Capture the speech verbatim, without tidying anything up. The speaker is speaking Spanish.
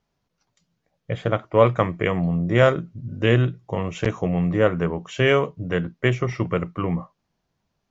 Es el actual campeón mundial del Consejo Mundial de Boxeo del peso superpluma.